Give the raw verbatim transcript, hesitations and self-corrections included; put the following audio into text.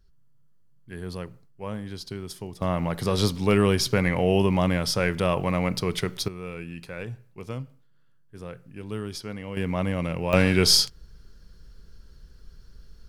Yeah, he was like, why don't you just do this full time? Like, because I was just literally spending all the money I saved up when I went to a trip to the U K with him. He's like, you're literally spending all your money on it. Why don't you just